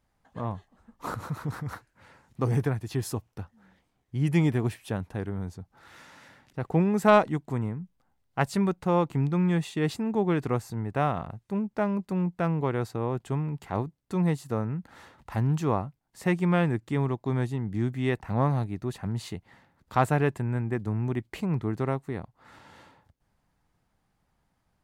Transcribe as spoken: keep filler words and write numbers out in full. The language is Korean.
어. 너희들한테 질 수 없다. 이 등이 되고 싶지 않다 이러면서. 자, 공사육구 님. 아침부터 김동률 씨의 신곡을 들었습니다. 뚱땅뚱땅거려서 좀 갸우뚱해지던 반주와 세기말 느낌으로 꾸며진 뮤비에 당황하기도 잠시. 가사를 듣는데 눈물이 핑 돌더라고요.